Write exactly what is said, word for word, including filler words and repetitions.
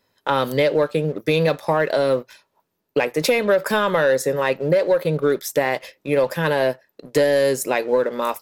um, networking, being a part of like the Chamber of Commerce and like networking groups that, you know, kind of does like word of mouth